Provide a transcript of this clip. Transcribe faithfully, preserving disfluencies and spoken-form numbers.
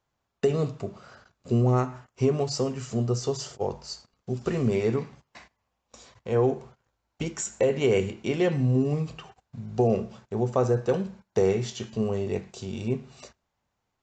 tempo com a remoção de fundo das suas fotos. O primeiro é o PixLR. Ele é muito bom. Eu vou fazer até um teste com ele aqui.